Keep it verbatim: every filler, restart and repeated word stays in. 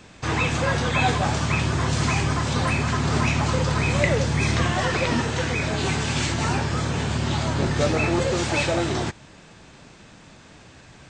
Ganda po ito,